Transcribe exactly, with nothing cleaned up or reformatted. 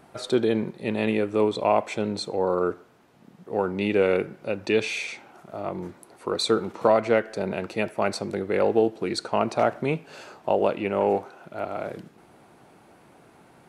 Interested in, in any of those options, or or need a, a dish um, for a certain project and, and can't find something available, please contact me. I'll let you know uh,